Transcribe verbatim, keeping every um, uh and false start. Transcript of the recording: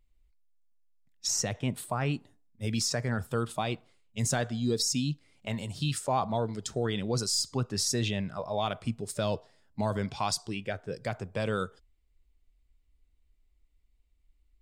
second fight, maybe second or third fight inside the U F C. And, and he fought Marvin Vettori, and it was a split decision. A, a lot of people felt Marvin possibly got the got the better